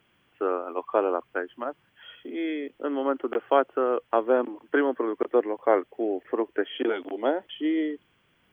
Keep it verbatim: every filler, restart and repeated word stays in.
locală la Krejmer și în momentul de față avem primul producător local cu fructe și legume și